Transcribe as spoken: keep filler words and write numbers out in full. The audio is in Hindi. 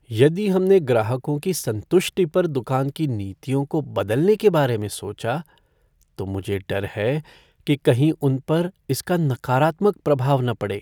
यदि हमने ग्राहकों की संतुष्टि पर दुकान की नीतियों को बदलने के बारे में सोचा तो मुझे डर है कि कहीं उन पर इसका नकारात्मक प्रभाव न पड़े।